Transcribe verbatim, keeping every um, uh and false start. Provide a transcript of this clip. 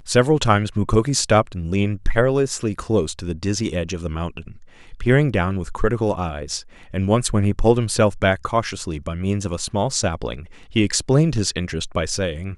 Several times Mukoki stopped and leaned perilously close to the dizzy edge of the mountain, peering down with critical eyes, and once when he pulled himself back cautiously by means of a small sapling, he explained his interest by saying,